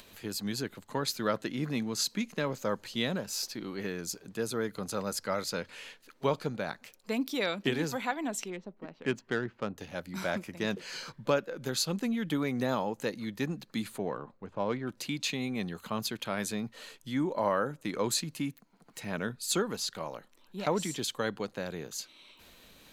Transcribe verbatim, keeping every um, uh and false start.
his music, of course, throughout the evening. We'll speak now with our pianist, who is Desiree Gonzalez Garza. Welcome back. Thank you. Thank it you is, for having us here. It's a pleasure. It's very fun to have you back again. You. But there's something you're doing now that you didn't before. With all your teaching and your concertizing, you are the O C T Tanner Service Scholar. Yes. How would you describe what that is?